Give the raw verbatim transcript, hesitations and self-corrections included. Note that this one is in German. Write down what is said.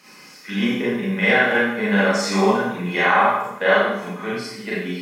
fliegen in mehreren Generationen im Jahr und werden von künstlichem Licht